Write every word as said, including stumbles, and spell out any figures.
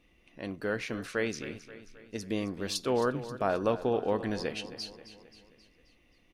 and Gershom Frazee is being restored by local organizations.